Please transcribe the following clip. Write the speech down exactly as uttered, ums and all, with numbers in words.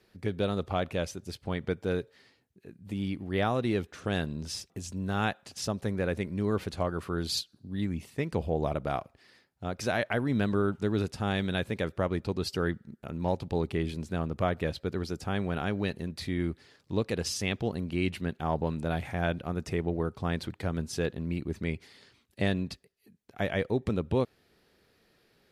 good bit on the podcast at this point, but the the reality of trends is not something that I think newer photographers really think a whole lot about. Because uh, I, I remember there was a time, and I think I've probably told this story on multiple occasions now on the podcast, but there was a time when I went in to look at a sample engagement album that I had on the table where clients would come and sit and meet with me. And I, I opened the book.